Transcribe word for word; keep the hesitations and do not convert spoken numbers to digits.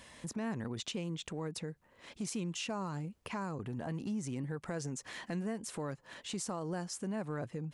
His manner was changed towards her. He seemed shy, cowed, and uneasy in her presence, and thenceforth she saw less than ever of him.